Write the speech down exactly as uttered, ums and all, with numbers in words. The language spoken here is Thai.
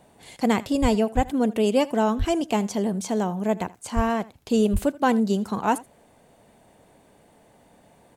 ขณะที่นายกรัฐมนตรีเรียกร้องให้มีการเฉลิมฉลองระดับชาติทีมฟุตบอลหญิงของออส